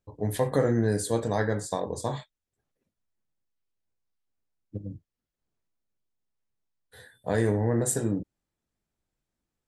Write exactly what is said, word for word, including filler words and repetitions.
ومفكر إن سواقة العجل صعبة صح؟ مم. أيوة هو الناس اللي